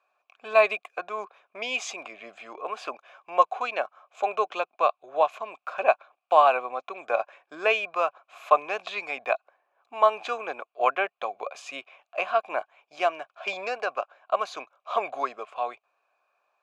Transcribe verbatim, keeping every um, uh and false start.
ꯂꯥꯏꯔꯤꯛ ꯑꯗꯨ ꯃꯤꯁꯤꯡꯒꯤ ꯔꯤꯚ꯭ꯌꯨ ꯑꯃꯁꯨꯡ ꯃꯈꯣꯏꯅ ꯐꯣꯡꯗꯣꯛꯂꯛꯄ ꯋꯥꯐꯝ ꯈꯔ ꯄꯥꯔꯕ ꯃꯇꯨꯡꯗ ꯂꯩꯕ ꯐꯪꯅꯗ꯭ꯔꯤꯉꯩꯗ ꯃꯥꯡꯖꯧꯅꯅ ꯑꯣꯔꯗꯔ ꯇꯧꯕ ꯑꯁꯤ ꯑꯩꯍꯥꯛꯅ ꯌꯥꯝꯅ ꯍꯩꯅꯗꯕ ꯑꯃꯁꯨꯡ ꯍꯪꯒꯣꯏꯕ ꯐꯥꯎꯏ ꯫